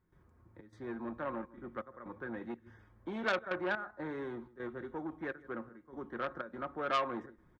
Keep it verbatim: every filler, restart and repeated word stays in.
Eh, se desmontaron los pisos de placa para motos de Medellín. Y la alcaldía eh, de Federico Gutiérrez, bueno, Federico Gutiérrez a través de un apoderado me dice